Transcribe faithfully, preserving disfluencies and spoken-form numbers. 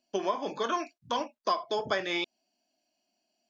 ผมว่าผมก็ต้องต้องตอบโต้ไปใน